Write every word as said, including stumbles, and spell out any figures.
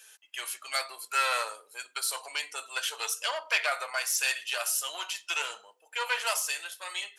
e que eu fico na dúvida vendo o pessoal comentando Last of Us. É uma pegada mais séria de ação ou de drama? Porque eu vejo as cenas, pra mim,